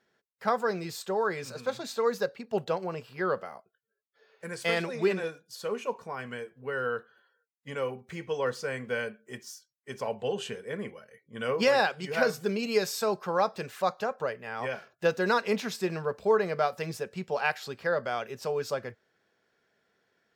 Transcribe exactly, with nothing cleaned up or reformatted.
covering these stories, mm-hmm. especially stories that people don't want to hear about. And especially and when, in a social climate where, you know, people are saying that it's it's all bullshit anyway, you know? Yeah, like because have... the media is so corrupt and fucked up right now yeah. that they're not interested in reporting about things that people actually care about. It's always like a